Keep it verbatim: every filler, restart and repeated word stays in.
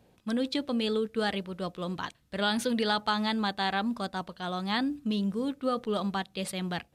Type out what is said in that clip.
menuju pemilu dua ribu dua puluh empat. Berlangsung di lapangan Mataram, Kota Pekalongan, Minggu dua puluh empat Desember.